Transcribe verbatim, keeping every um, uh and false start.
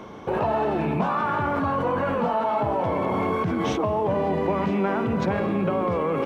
Oh, my mother-in-law, so open and tender.